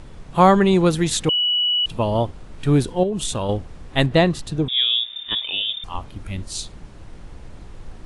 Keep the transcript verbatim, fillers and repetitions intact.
Harmony was restored, first of all, to his own soul, and thence to the occupants.